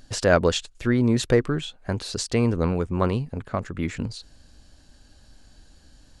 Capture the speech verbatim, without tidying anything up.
established three newspapers, and sustained them with money and contributions.